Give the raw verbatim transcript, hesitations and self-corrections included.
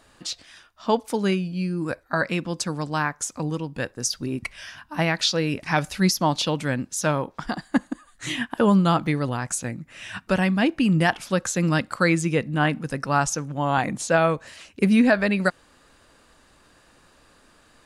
Hopefully you are able to relax a little bit this week. I actually have three small children, so I will not be relaxing, but I might be Netflixing like crazy at night with a glass of wine. So if you have any